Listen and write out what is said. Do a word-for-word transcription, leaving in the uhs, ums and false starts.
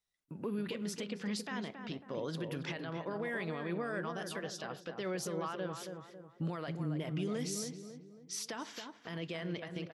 we would get mistaken for Hispanic people. It would depend on what we're wearing and what we were and all that sort of stuff. But there was a lot of more like nebulous stuff. And again, I think